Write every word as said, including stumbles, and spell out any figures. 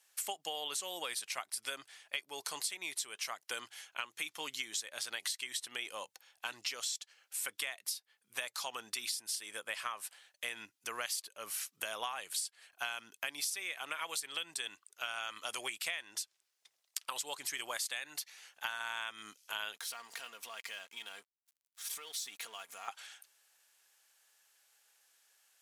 Football has always attracted them, it will continue to attract them, and people use it as an excuse to meet up and just forget their common decency that they have in the rest of their lives. Um, and you see it, and I was in London um, at the weekend. I was walking through the West End, um, uh, 'cause I'm kind of like a, you know, thrill seeker like that.